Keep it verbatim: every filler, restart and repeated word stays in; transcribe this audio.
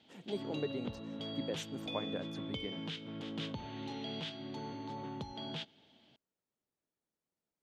nicht unbedingt die besten Freunde zu Beginn.